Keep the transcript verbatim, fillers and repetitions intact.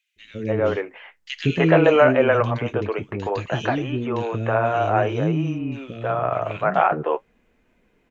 Hey, Gabriel, Gabriel, ¿qué ¿qué tal tal el, el el alojamiento alojamiento turístico? turístico? ¿Está ¿Está carillo? carillo? ¿Está ¿Está ahí, ahí? ahí? ¿Está ¿Está barato? barato?